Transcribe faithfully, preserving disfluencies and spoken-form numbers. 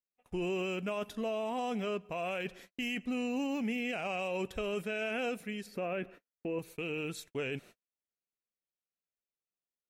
could not long abide. He blew me out of every side, for first when